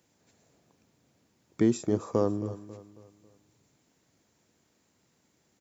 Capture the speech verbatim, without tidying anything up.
песня ханна